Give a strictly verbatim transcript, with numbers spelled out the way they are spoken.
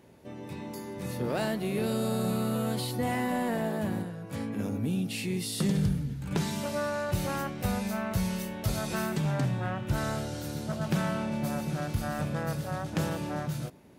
So adios now, and I'll meet you soon.